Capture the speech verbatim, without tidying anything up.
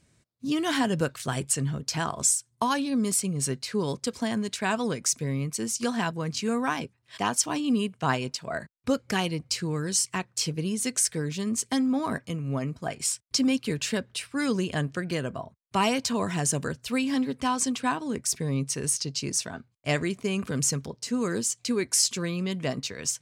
You know how to book flights and hotels. All you're missing is a tool to plan the travel experiences you'll have once you arrive. That's why you need Viator. Book guided tours, activities, excursions, and more in one place to make your trip truly unforgettable. Viator has over three hundred thousand travel experiences to choose from. Everything from simple tours to extreme adventures.